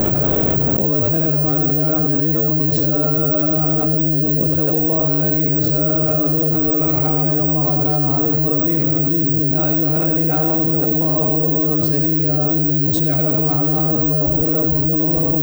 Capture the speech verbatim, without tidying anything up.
وبث منهما رجالا كثيرا ونساء واتقوا الله الذي تساءلون به والارحام ان الله كان عليكم رقيبا يا ايها الذين امنوا اتقوا الله وقولوا قولا سديدا يصلح لكم اعمالكم ويغفر لكم ذنوبكم